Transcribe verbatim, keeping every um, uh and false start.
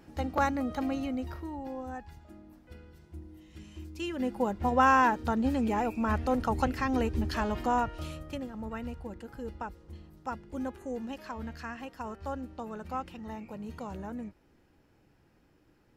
แตงกวาหนึ่งทำไมอยู่ในขวดที่อยู่ในขวดเพราะว่าตอนที่หนึ่งย้ายออกมาต้นเขาค่อนข้างเล็กนะคะแล้วก็ที่หนึ่งเอามาไว้ในขวดก็คือปรับปรับอุณหภูมิให้เขานะคะให้เขาต้นโตแล้วก็แข็งแรงกว่านี้ก่อนแล้วหนึ่ง